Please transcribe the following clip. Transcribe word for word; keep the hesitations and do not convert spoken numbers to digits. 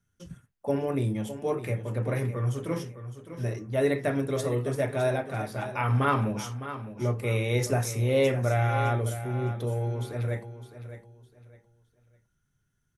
como niños. ¿Por qué? Porque, por ejemplo, nosotros, de- ya directamente los adultos de acá de la casa, amamos lo que es la siembra, los frutos, el recoger